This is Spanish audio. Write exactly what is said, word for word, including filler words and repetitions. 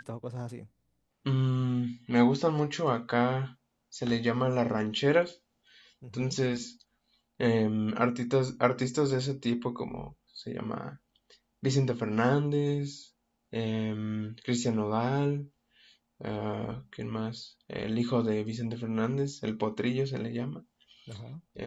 o cosas así? Mm, me gustan mucho acá, se le llama las rancheras. Ujú. Entonces, em, artistas, artistas de ese tipo como se llama Vicente Fernández, em, Cristian Nodal, ah, ¿quién más? El hijo de Vicente Fernández, el Potrillo se le llama. Ajá.